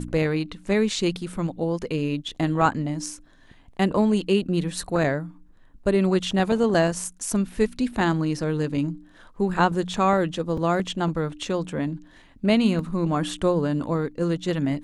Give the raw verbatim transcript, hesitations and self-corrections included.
buried, very shaky from old age and rottenness, and only eight meters square, but in which nevertheless some fifty families are living, who have the charge of a large number of children, many of whom are stolen or illegitimate.